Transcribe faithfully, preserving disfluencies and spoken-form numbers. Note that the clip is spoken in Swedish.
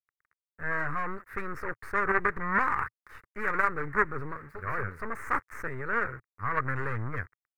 Eh, han finns också Robert Mack. Det är väl ändå en gubbe som, som, ja, ja. som har satt sig, eller hur? Han har varit med länge.